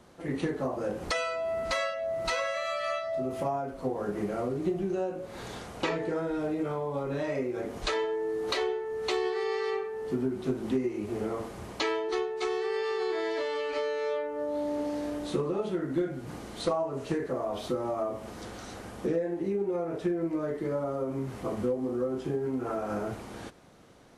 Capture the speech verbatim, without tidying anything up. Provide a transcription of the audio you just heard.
You kick off that to the five chord, you know. You can do that like, uh, you know, an A, like to the, to the D, you know. So those are good, solid kickoffs. Uh, and even on a tune like um, a Bill Monroe tune, uh,